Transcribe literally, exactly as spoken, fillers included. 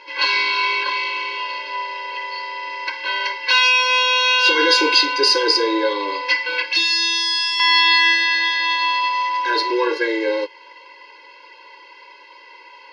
So I guess we'll keep this as a, uh, as more of a, uh,